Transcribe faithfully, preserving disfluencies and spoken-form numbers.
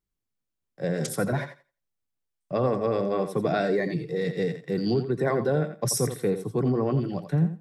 آه، فده اه اه اه فبقى يعني آه، آه، المود بتاعه ده أثر في في فورمولا واحد من وقتها.